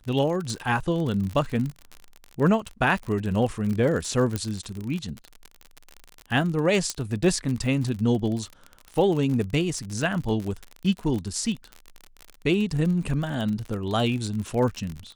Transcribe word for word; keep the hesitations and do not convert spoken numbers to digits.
The lords Athol and Buchan were not backward in offering their services to the regent, and the rest of the discontented nobles, following the base example with equal deceit, bade him command their lives and fortunes.